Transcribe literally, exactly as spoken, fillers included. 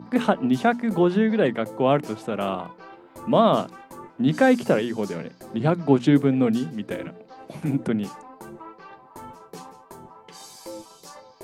にひゃくごじゅうぐらい学校あるとしたら、まあにかい来たらいい方だよね。にひゃくごじゅうぶんのにみたいな。本当に